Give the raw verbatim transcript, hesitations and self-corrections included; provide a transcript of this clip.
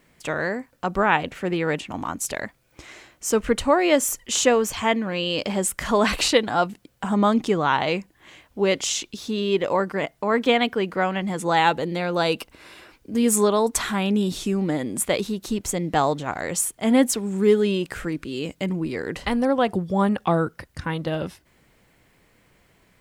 a bride for the original monster. So Pretorius shows Henry his collection of homunculi, which he'd orga- organically grown in his lab, and they're like these little tiny humans that he keeps in bell jars. And it's really creepy and weird. And they're like one arc, kind of.